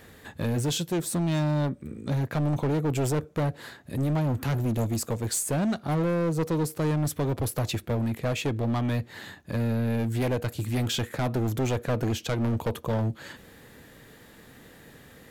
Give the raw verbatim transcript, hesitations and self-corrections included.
Zeszyty w sumie Camuncoliego Giuseppe nie mają tak widowiskowych scen, ale za to dostajemy sporo postaci w pełnej krasie, bo mamy wiele takich większych kadrów, duże kadry z Czarną Kotką,